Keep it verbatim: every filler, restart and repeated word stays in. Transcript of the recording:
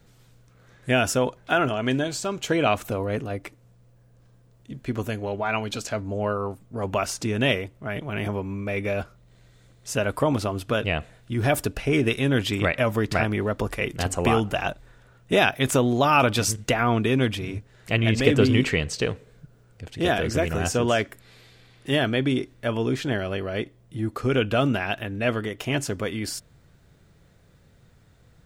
Yeah, so I don't know. I mean, there's some trade-off, though, right? Like, people think, well, why don't we just have more robust D N A, right? Why don't you have a mega set of chromosomes? But yeah. you have to pay the energy right. every time right. you replicate That's to build lot. that. Yeah, it's a lot of just downed energy. And you and need to maybe, get those nutrients, too. You have to get yeah, those exactly. So, like, yeah, maybe evolutionarily, right? You could have done that and never get cancer, but you